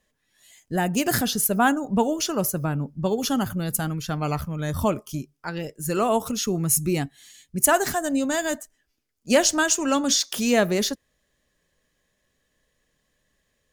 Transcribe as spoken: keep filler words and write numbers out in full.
להגיד לך שסבנו, ברור שלא סבנו, ברור שאנחנו יצאנו משם והלכנו לאכול, כי הרי זה לא אוכל שהוא מסביע. מצד אחד אני אומרת, יש משהו לא משקיע, ויש